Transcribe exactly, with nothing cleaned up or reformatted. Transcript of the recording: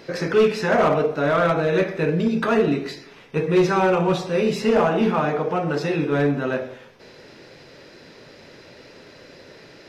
see kõik see ära võtta ja ajada elekter nii kalliks, et me ei saa enam osta ei sealiha ega panna selga endale